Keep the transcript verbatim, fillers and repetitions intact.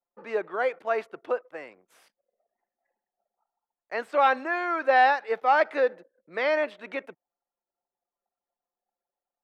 would be a great place to put things. And so I knew that if I could manage to get the